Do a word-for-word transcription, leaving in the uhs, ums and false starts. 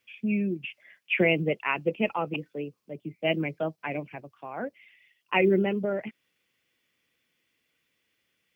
huge transit advocate. Obviously, like you said, myself, I don't have a car. I remember